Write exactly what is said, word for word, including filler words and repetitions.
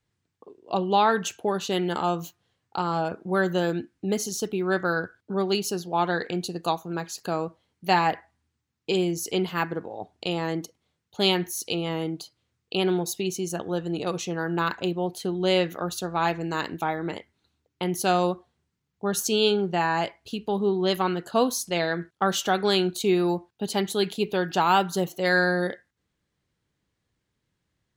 a large portion of uh, where the Mississippi River releases water into the Gulf of Mexico that is inhabitable, and plants and animal species that live in the ocean are not able to live or survive in that environment. And so we're seeing that people who live on the coast there are struggling to potentially keep their jobs if they're